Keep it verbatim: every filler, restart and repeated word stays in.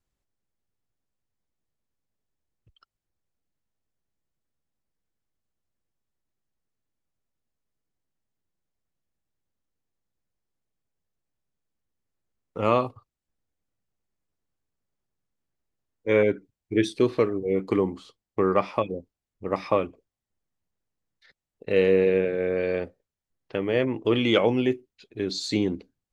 اه. آه، كريستوفر كولومبوس والرحالة. الرحال. آه، تمام، قول لي عملة الصين.